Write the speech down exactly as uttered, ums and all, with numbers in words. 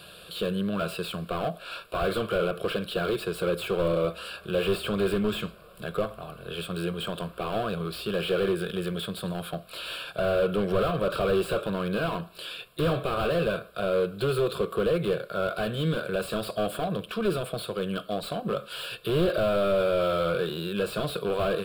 qui animeront la session parent. Par exemple, la prochaine qui arrive, ça, ça va être sur euh, la gestion des émotions. D'accord ? Alors, la gestion des émotions en tant que parent et aussi la gérer les, les émotions de son enfant. Euh, donc voilà, on va travailler ça pendant une heure. Et en parallèle, euh, deux autres collègues euh, animent la séance enfant. Donc tous les enfants sont réunis ensemble et, euh, et la séance aura